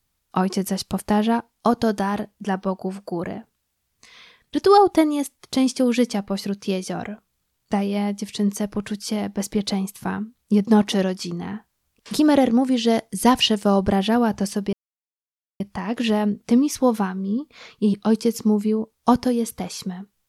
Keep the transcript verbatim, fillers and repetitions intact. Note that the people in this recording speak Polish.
Ojciec zaś powtarza: oto dar dla bogów góry. Rytuał ten jest częścią życia pośród jezior. Daje dziewczynce poczucie bezpieczeństwa, jednoczy rodzinę. Kimmerer mówi, że zawsze wyobrażała to sobie tak, że tymi słowami jej ojciec mówił: oto jesteśmy.